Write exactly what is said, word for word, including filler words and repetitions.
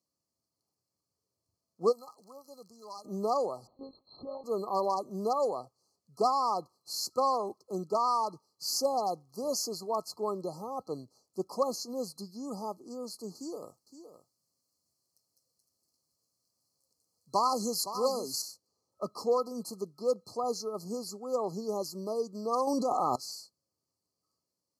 We're not, we're going to be like Noah. His children are like Noah. God spoke and God said, this is what's going to happen. The question is, do you have ears to hear? Hear. By His By grace, his... according to the good pleasure of His will, He has made known to us